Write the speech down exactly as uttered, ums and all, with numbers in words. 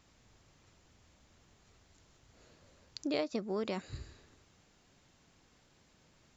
дядя боря